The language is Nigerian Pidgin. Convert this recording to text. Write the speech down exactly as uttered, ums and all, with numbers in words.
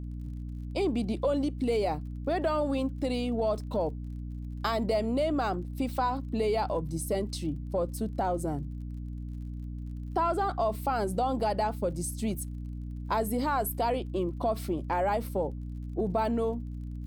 Im be the only player wey don win three World Cup and dem name am FIFA Player of the Century for two thousand. Thousands of fans don gather for the streets as the hearse carry im coffin arrive for Urbano